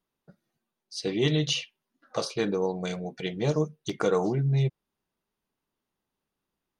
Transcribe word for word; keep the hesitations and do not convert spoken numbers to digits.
Савельич последовал моему примеру, и караульные